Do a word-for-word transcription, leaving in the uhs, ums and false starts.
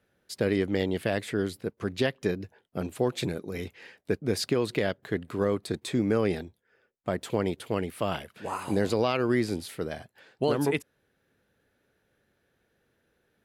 study of manufacturers that projected, unfortunately, that the skills gap could grow to two million by twenty twenty-five. Wow. And there's a lot of reasons for that. Well, Number- it's, it's